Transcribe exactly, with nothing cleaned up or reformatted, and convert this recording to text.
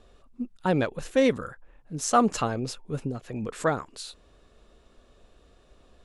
I met with favor, and sometimes with nothing but frowns.